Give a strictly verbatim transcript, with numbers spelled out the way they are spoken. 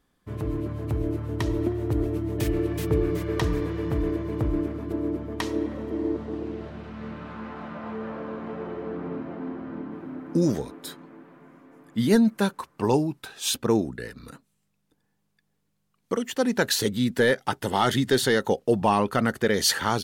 Úvod. Jen tak plout s proudem. Proč tady tak sedíte a tváříte se jako obálka, na které schází